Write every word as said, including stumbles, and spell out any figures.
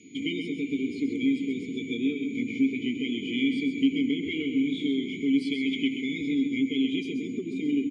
De toda essa estratégia de segurança pela Secretaria Adjunta de Inteligência e também pelos nossos policiais que fazem a inteligência dentro do seu